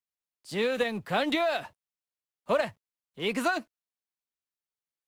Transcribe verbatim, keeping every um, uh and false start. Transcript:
充電完了。ほら、行くぞ。